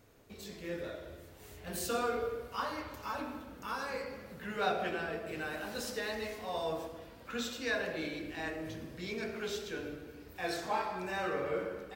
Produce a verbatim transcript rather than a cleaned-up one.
together. And so I I I grew up in a in an understanding of Christianity and being a Christian as quite narrow